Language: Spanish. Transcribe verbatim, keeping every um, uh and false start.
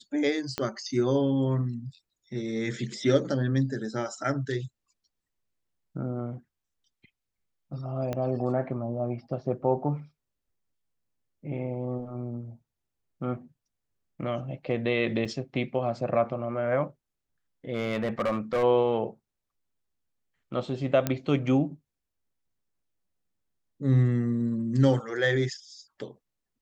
suspenso, acción, eh, ficción, también me interesa bastante. Mm, vamos a ver alguna que me haya visto hace poco. Em, mm, no, es que de, de ese tipo hace rato no me veo. Eh, de pronto, no sé si te has visto You. Mm, no, no la he visto.